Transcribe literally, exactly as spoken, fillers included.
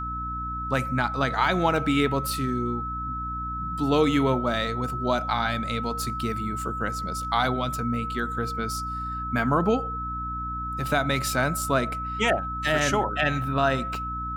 like not like I want to be able to blow you away with what I'm able to give you for Christmas. I want to make your Christmas memorable, if that makes sense. Like, yeah, for and, sure. And like,